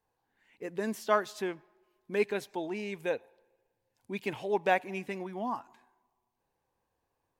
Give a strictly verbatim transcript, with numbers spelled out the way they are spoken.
It then starts to make us believe that we can hold back anything we want.